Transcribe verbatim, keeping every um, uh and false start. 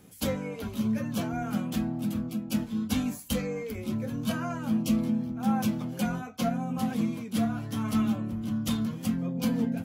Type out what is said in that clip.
Teka lang, please teka lang. At baka mahiba ang pagmuga